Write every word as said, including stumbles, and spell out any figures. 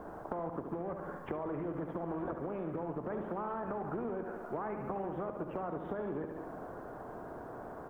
Across the floor, Charlie Hill gets on the left wing, goes the baseline, no good. Wright goes up to try to save it.